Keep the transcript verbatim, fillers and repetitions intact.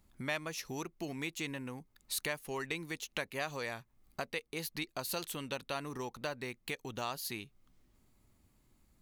ਮੈਂ ਮਸ਼ਹੂਰ ਭੂਮੀ ਚਿੰਨ੍ਹ ਨੂੰ ਸਕੈਫੋਲਡਿੰਗ ਵਿੱਚ ਢੱਕਿਆ ਹੋਇਆ ਅਤੇ ਇਸ ਦੀ ਅਸਲ ਸੁੰਦਰਤਾ ਨੂੰ ਰੋਕਦਾ ਦੇਖ ਕੇ ਉਦਾਸ ਸੀ।